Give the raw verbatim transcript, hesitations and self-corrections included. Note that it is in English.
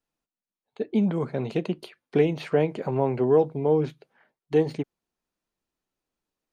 The Indo-Gangetic Plains rank among the world's most densely